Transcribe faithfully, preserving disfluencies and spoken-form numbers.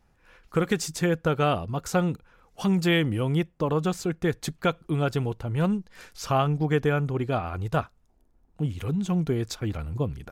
그렇게 지체했다가 막상 황제의 명이 떨어졌을 때 즉각 응하지 못하면 상국에 대한 도리가 아니다, 뭐 이런 정도의 차이라는 겁니다.